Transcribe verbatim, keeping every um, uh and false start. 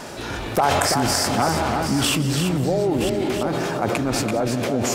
táxis, né? Isso desenvolve, né, aqui na cidade um consumo